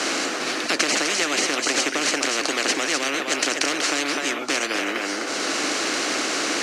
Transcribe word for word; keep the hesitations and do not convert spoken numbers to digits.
Aquesta illa va ser el principal centre de comerç medieval entre Trondheim i Bergen.